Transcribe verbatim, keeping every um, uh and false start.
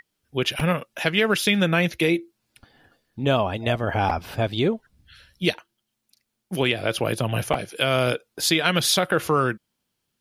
which I don't, have you ever seen The Ninth Gate? No, I never have. Have you? Yeah. Well, yeah, that's why it's on my five. Uh, see, I'm a sucker for